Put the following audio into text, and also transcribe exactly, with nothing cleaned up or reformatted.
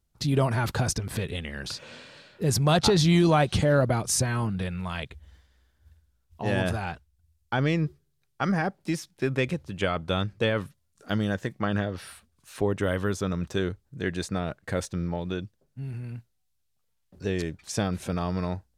you don't have custom fit in-ears. As much as you like care about sound and like all yeah. of that. I mean, I'm happy these they get the job done. They have I mean, I think mine have four drivers in them too. They're just not custom molded. Mm-hmm. They sound phenomenal.